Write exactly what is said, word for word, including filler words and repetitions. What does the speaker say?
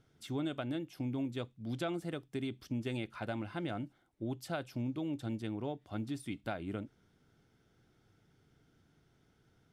지원을 받는 중동 지역 무장 세력들이 분쟁에 가담을 하면 오 차 중동 전쟁으로 번질 수 있다. 이런